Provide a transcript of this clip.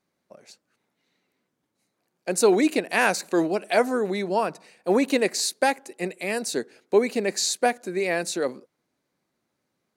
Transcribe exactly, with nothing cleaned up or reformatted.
dollars. And so we can ask for whatever we want, and we can expect an answer, but we can expect the answer of